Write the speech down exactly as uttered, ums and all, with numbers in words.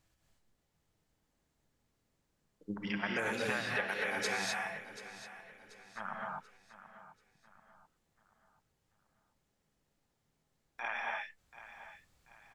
อย่างนั้นเลยใช่อย่างนั้นเลยใช่อ่าใช่